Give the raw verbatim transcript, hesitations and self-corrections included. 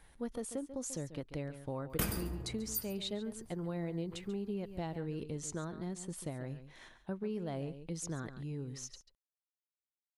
With a simple circuit, therefore, between two stations and where an intermediate battery is not necessary, a relay is not used.